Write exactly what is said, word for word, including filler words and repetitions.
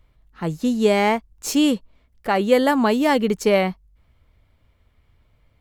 அய்யிய, சீ, கையெல்லாம் மை ஆகிடுச்சே.